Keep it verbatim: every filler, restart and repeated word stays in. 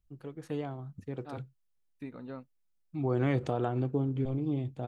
creo que se llama, ¿cierto? Ah, sí, con John. Bueno, yo estaba hablando con Johnny y estaba